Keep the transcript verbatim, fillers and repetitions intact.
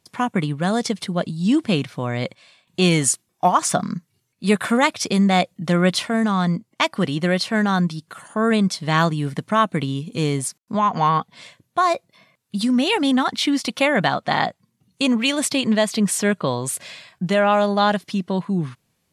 property relative to what you paid for it is awesome. You're correct in that the return on equity, the return on the current value of the property is wah-wah, but you may or may not choose to care about that. In real estate investing circles, there are a lot of people who